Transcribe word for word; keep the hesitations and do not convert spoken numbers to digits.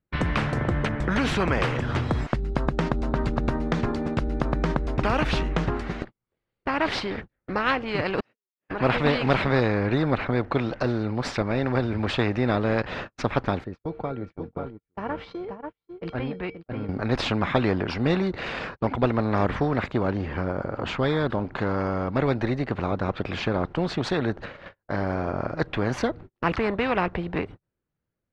Le sommaire. تعرفش تعرفش معالي ال... مرحبا مرحبا ريم، مرحبا بكل المستمعين والمشاهدين على صفحتنا على الفيسبوك وعلى اليوتيوب. تعرفش البي بي الناتج المحلي الإجمالي دونك قبل ما نعرفوه نحكيو عليه شوية. دونك مروة دريدي كيف العادة هبطت للشارع التونسي وسألت التوانسة على البي ان بي ولا على البي بي؟